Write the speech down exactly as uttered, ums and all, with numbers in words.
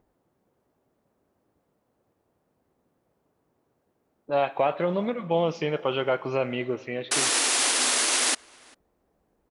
Ah, quatro é um número bom, assim, né? Pra jogar com os amigos, assim, acho que